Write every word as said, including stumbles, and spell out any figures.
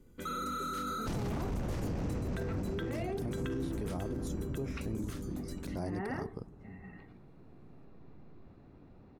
Danke dich geradezu überschwänglich für diese kleine Gabe.